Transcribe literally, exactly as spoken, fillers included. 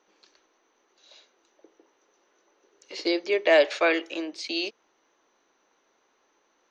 Save the attached file in C.